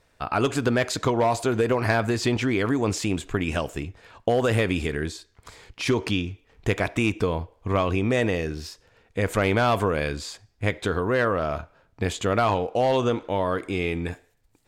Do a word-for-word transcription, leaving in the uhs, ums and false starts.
Uh, I looked at the Mexico roster. They don't have this injury. Everyone seems pretty healthy. All the heavy hitters, Chucky, Tecatito, Raul Jimenez, Efraim Alvarez, Hector Herrera, Nestor Araujo, all of them are in